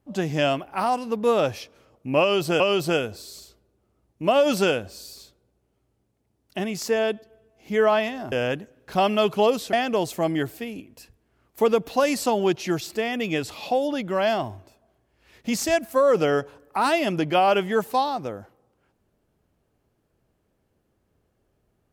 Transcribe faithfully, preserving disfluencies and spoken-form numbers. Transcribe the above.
to him out of the bush, Moses, Moses, Moses. And he said, here I am. He said, come no closer, sandals from your feet, for the place on which you're standing is holy ground. He said further, I am the God of your father.